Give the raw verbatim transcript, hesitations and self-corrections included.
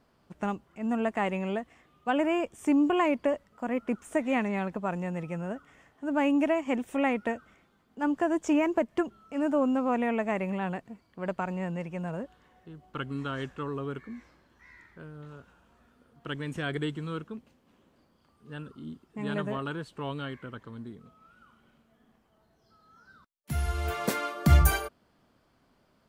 നടത്തണം എന്നുള്ള കാര്യങ്ങളിൽ വളരെ സിമ്പിളായിട്ട് കുറേ ടിപ്സൊക്കെയാണ് ഞങ്ങൾക്ക് പറഞ്ഞു തന്നിരിക്കുന്നത്. അത് ഭയങ്കര ഹെൽപ്ഫുള്ളായിട്ട് നമുക്കത് ചെയ്യാൻ പറ്റും എന്ന് തോന്നുന്ന പോലെയുള്ള കാര്യങ്ങളാണ് ഇവിടെ പറഞ്ഞു തന്നിരിക്കുന്നത്. ഈ പ്രഗ്നൻ്റ് ആയിട്ടുള്ളവർക്കും പ്രഗ്നൻസി ആഗ്രഹിക്കുന്നവർക്കും ഞാൻ ഈ ഞാൻ വളരെ സ്ട്രോങ് ആയിട്ട് റെക്കമെൻഡ് ചെയ്യുന്നു.